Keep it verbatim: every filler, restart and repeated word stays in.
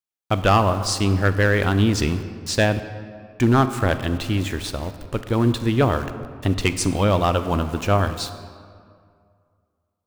Abdallah, seeing her very uneasy, said, "Do not fret and tease yourself, but go into the yard and take some oil out of one of the jars."